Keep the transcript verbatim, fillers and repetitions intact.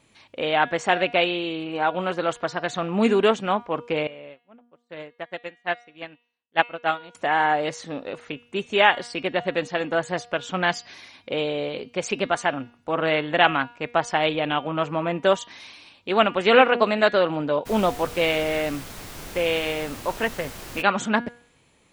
eh, a pesar de que hay algunos de los pasajes son muy duros, ¿no? Porque, bueno, pues eh, te hace pensar, si bien la protagonista es ficticia, sí que te hace pensar en todas esas personas eh, que sí que pasaron por el drama que pasa a ella en algunos momentos. Y bueno, pues yo lo recomiendo a todo el mundo. Uno, porque te ofrece, digamos, una